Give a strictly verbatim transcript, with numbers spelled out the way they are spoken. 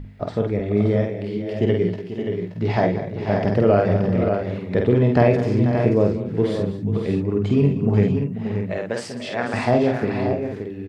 اثار جانبيه كتيره جدا كتيره جدا. دي حاجه دي حاجه هتعتمد عليها. انت تقول ان انت عايز تزيد في الوزن، بص البروتين مهم، آه، بس مش اهم حاجه في ال- في ال-